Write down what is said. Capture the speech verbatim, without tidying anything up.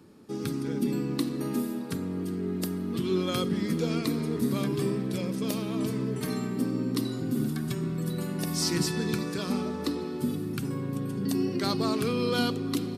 La vida va a acabar, si es verità, cavallo